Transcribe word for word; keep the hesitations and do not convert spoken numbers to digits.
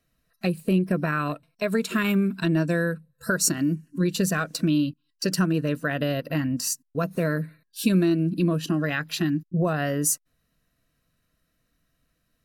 I think about every time another person reaches out to me to tell me they've read it and what their human emotional reaction was.